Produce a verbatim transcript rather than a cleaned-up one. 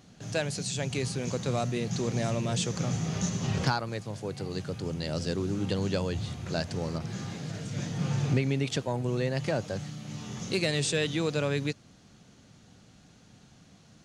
Természetesen készülünk a további turnéállomásokra. Három hétben folytatódik a turné, azért ugyanúgy, ahogy lett volna. Még mindig csak angolul énekeltek? Igen, és egy jó darabig